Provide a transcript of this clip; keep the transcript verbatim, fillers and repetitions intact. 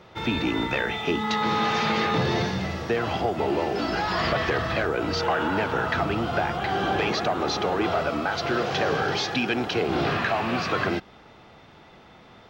feeding their hate. They're home alone, but their parents are never coming back. Based on the story by the master of terror, Stephen King, comes the... Con